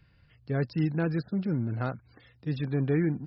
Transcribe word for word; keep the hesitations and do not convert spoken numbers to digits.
야지 나지 송준 문하 대주된 대윤